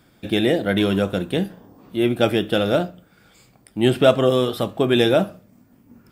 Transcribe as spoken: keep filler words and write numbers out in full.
के लिए रेडी हो जाओ करके, ये भी काफ़ी अच्छा लगा। न्यूज़पेपर सबको मिलेगा,